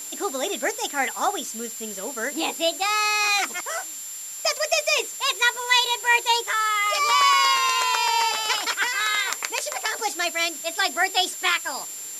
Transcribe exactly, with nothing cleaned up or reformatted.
A cool belated birthday card always smooths things over. Yes, it does! That's what this is! It's a belated birthday card! Yay! Mission accomplished, my friend. It's like birthday spackle.